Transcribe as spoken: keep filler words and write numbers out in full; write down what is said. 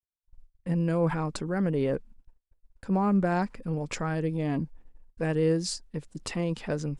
and know how to remedy it. Come on back and we'll try it again. That is, if the tank hasn't